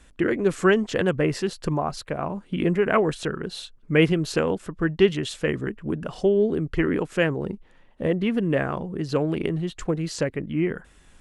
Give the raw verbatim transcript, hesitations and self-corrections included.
During the French anabasis to Moscow, he entered our service, made himself a prodigious favorite with the whole imperial family, and even now is only in his twenty-second year.